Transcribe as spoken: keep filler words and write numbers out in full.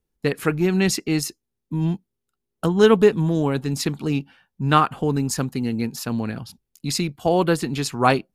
that forgiveness is m- a little bit more than simply not holding something against someone else. You see, Paul doesn't just write